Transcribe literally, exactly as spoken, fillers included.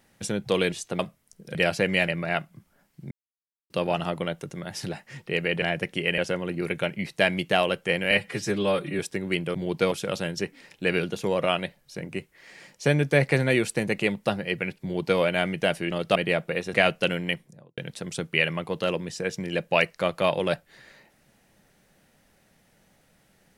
Se nyt oli tämä Diasemian ja tuo vanha kun, että tämä sillä D V D näitäkin ei asemalla juurikaan yhtään mitään ole tehnyt. Ehkä silloin just niin kuin Windows muuten se asensi levyltä suoraan, niin senkin. Sen nyt ehkä siinä justiin teki, mutta eipä nyt muuten ole enää mitään fyysistä mediapeisiä käyttänyt, niin otin nyt semmoisen pienemmän kotelon, missä ei niille paikkaakaan ole.